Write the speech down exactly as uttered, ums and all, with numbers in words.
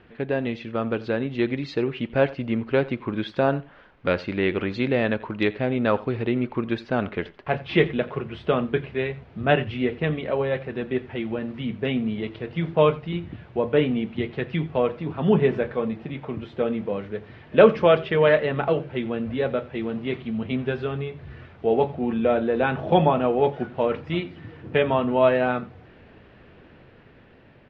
کەدا نێچیروان بەرزانی جێگری سەرۆکی پارتی دیموکراتی کوردستان باسی لە یەکڕێزی لایەنە کوردیەکانی ناوخۆی هەرێمی کوردستان کرد. هەرچێک لە کوردستان بکرێ مەرجی یەکەمی ئەوەیە کە دەبێت پەیوەندی بینی یەکەتی و پارتی و بینی یەکەتی و پارتی و هەموو هێزەکانی تری کوردستانی باش بێت. لەو چوارچێوەیە ئێمە ئەو پەیوەندیە بە پەیوەندیەکی مهم دەزانین و وەکو لەلایەن خۆمانەوە وەکو پارتی پێمان وایە